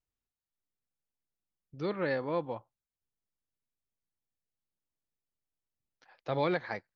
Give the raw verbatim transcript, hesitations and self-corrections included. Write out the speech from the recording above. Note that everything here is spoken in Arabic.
در يا بابا. طب اقول لك حاجه،